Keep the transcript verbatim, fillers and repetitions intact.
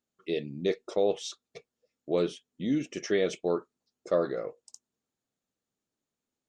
in Nikolsk was used to transport cargo.